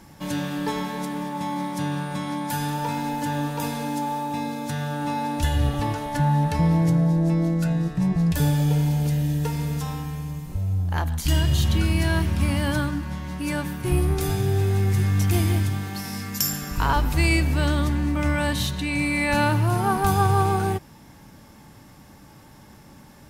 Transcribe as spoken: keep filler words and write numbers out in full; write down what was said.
I've touched your hem, your fingertips. I've even brushed your